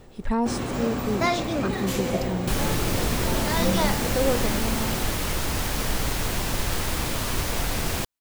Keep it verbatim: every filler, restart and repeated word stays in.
He passed through a breach and entered the town.